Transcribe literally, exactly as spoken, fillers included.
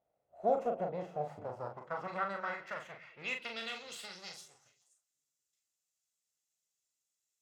Хочу тобі щось сказати. Кажу, я не маю часу. Ні, ти мене мусиш вислухати.